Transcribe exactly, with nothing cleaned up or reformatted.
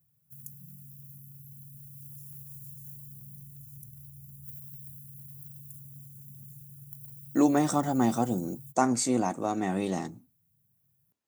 รู้ไหมเขาทำไมเขาถึงตั้งชื่อรัฐว่าแมรี่แลนด์